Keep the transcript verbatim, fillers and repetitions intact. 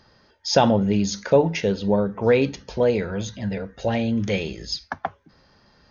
Some of these coaches were great players in their playing days.